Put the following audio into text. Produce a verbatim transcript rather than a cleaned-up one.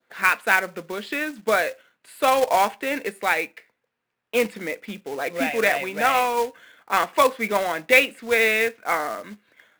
hops out of the bushes, but so often it's like intimate people, like people right, that right, we right. know, uh, folks we go on dates with. Um,